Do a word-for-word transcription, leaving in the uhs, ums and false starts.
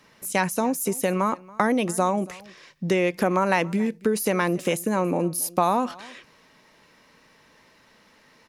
C'est seulement un exemple de comment l'abus peut se manifester dans le monde du sport.